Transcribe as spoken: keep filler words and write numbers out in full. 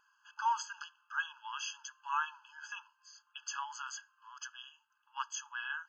It constantly brainwashes into buying new things. It tells us who to be, what to wear,